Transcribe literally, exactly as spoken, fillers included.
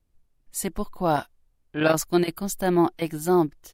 C'est pourquoi, lorsqu'on est constamment exempt